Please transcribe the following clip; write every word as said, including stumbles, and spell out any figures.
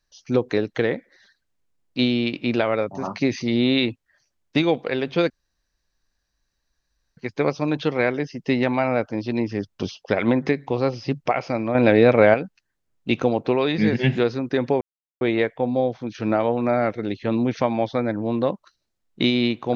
lo que él cree. Y, y la verdad es Ajá. que sí, digo, el hecho de que esté basado en hechos reales sí te llama la atención y dices, pues realmente cosas así pasan, ¿no? En la vida real. Y como tú lo dices, Ujú. yo hace un tiempo veía cómo funcionaba una religión muy famosa en el mundo y